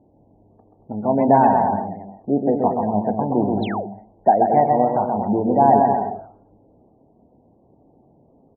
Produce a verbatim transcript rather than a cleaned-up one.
มันก็ไม่ได้รีบไปสอบทำไมจะต้องดูแต่แค่โทรศัพท์ดูไม่ได้